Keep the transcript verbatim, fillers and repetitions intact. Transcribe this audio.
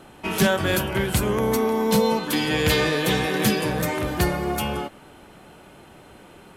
Jamais plus oublié.